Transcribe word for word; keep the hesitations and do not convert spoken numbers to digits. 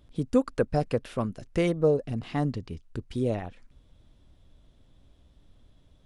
He took the packet from the table and handed it to Pierre.